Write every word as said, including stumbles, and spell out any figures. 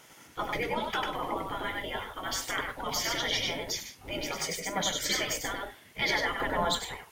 amb la lluita que Pablo pagaria a l'Estat o als seus agents dins del sistema socialista és allò que no es veu.